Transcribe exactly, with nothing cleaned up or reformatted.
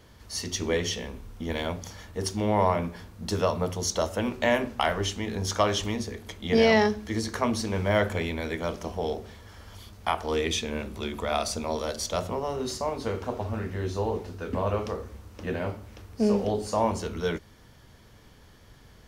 situation, you know? It's more on developmental stuff and, and Irish music and Scottish music, you know? Yeah. Because it comes in America, you know, they got the whole Appalachian and bluegrass and all that stuff, and a lot of those songs are a couple hundred years old that they brought over, you know? Mm. So old songs that they're